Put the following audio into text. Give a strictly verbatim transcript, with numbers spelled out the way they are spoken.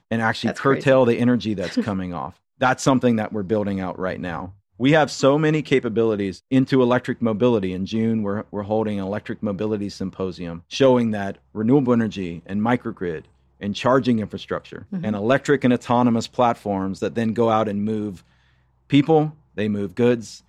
and actually that's curtail crazy. The energy that's coming off. That's something that we're building out right now. We have so many capabilities into electric mobility. In June, we're we're holding an electric mobility symposium showing that renewable energy and microgrid and charging infrastructure mm-hmm. and electric and autonomous platforms that then go out and move people, they move goods,